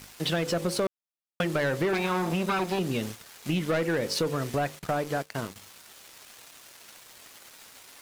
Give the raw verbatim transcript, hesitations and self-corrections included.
In tonight's episode, we're joined by our very own Levi Damian, lead writer at silver and black pride dot com.